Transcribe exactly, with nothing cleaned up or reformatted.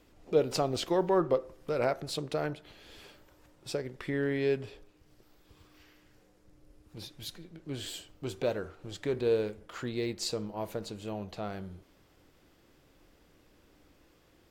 that it's on the scoreboard, but that happens sometimes. Second period was was was, was better. It was good to create some offensive zone time.